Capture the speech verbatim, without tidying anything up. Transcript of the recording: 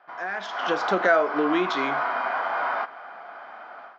Ash just took out Luigi.